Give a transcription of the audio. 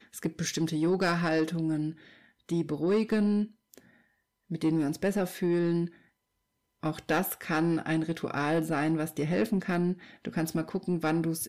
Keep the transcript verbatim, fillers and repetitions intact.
Es gibt bestimmte Yoga-Haltungen, die beruhigen, mit denen wir uns besser fühlen. Auch das kann ein Ritual sein, was dir helfen kann. Du kannst mal gucken, wann du es